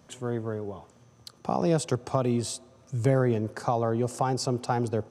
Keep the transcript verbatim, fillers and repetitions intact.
It's very, very well. Polyester putties vary in color. You'll find sometimes they're